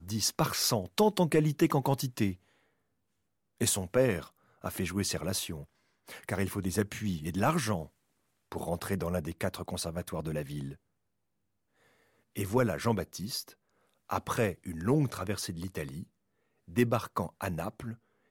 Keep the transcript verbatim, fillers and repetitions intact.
dix par cent, tant en qualité qu'en quantité. Et son père a fait jouer ses relations, car il faut des appuis et de l'argent pour rentrer dans l'un des quatre conservatoires de la ville. Et voilà Jean-Baptiste, après une longue traversée de l'Italie, débarquant à Naples